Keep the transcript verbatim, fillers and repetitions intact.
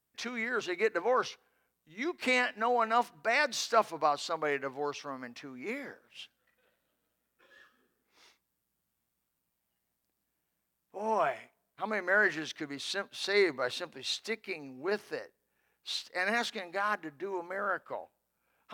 two years they get divorced. You can't know enough bad stuff about somebody to divorce from them in two years. Boy, how many marriages could be sim- saved by simply sticking with it and asking God to do a miracle?